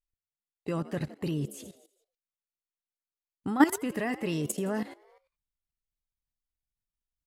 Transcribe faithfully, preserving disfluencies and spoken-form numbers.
Петр Третий. Мать Петра Третьего